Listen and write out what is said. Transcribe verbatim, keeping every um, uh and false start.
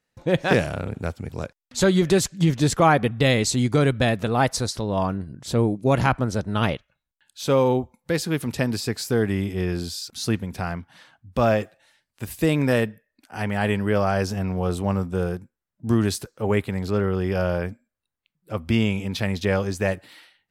Yeah, not to make light. So you've just you've described a day. So you go to bed, the lights are still on. So what happens at night? So basically from ten to six thirty is sleeping time. But the thing that, I mean, I didn't realize and was one of the rudest awakenings, literally, uh, of being in Chinese jail is that